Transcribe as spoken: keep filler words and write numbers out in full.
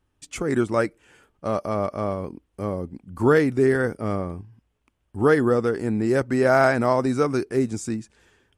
traders like uh, uh, uh, uh, Gray there, uh, Ray rather, in the F B I and all these other agencies,